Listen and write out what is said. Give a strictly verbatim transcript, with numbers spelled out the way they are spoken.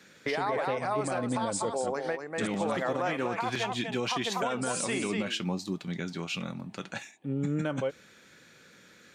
A videót is gyorsíts fel, mert a videót meg sem mozdult, amíg ezt gyorsan elmondtad. Nem baj.